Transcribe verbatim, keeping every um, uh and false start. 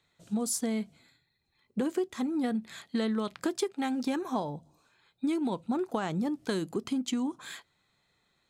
Mô-sê. Đối với thánh nhân, lời luật có chức năng giám hộ, như một món quà nhân từ của Thiên Chúa